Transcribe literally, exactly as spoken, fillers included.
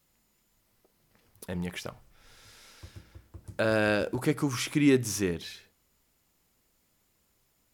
É a minha questão. Uh, o que é que eu vos queria dizer?